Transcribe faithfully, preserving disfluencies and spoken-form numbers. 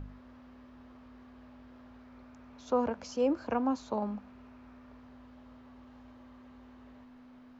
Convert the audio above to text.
сорок семь хромосом